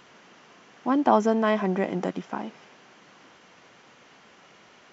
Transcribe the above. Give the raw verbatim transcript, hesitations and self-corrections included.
one thousand nine hundred and thirty five